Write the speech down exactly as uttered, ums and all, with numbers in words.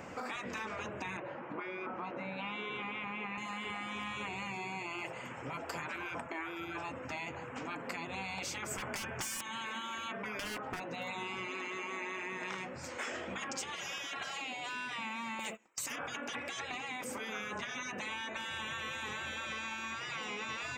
खत्म बाप दिया बखरा प्यार ते बखरे शफकत बाप दे बच्चे ले सब तकलीफ जा देना